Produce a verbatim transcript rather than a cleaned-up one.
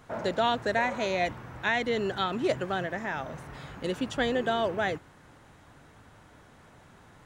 The dog that I had, I didn't, um, he had to run at the house. And if you train a dog right,